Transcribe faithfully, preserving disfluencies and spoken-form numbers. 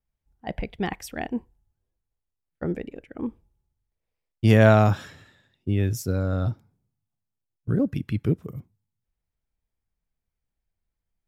I picked Max Wren from Videodrome. Yeah, he is uh, real pee pee poo poo.